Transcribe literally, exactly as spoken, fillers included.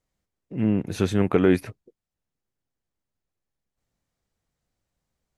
Mm, eso sí nunca lo he visto.